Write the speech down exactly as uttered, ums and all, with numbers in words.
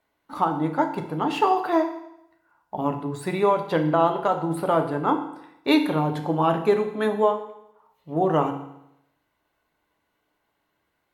کھانے کا کتنا شوق ہے۔ اور دوسری اور چنڈال کا دوسرا جنم ایک راجکمار کے روپ میں ہوا۔ وہ رات